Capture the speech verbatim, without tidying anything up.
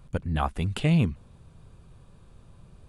but nothing came.